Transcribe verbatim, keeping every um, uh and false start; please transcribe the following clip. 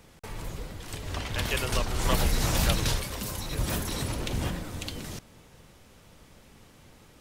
Engine is up in trouble.